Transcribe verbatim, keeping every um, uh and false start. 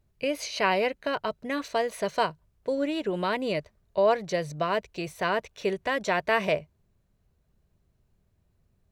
इस शायर का अपना फ़लसफ़ा, पूरी रूमानियत, और जज़्बात के साथ खिलता जाता है.